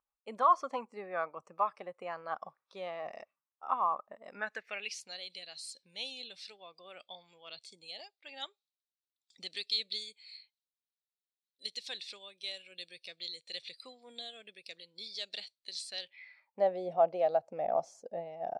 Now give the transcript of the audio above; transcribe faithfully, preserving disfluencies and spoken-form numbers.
idag så tänkte du och jag gå tillbaka lite grann och eh, ja, möta upp våra lyssnare i deras mejl och frågor om våra tidigare program. Det brukar ju bli lite följdfrågor och det brukar bli lite reflektioner och det brukar bli nya berättelser när vi har delat med oss eh,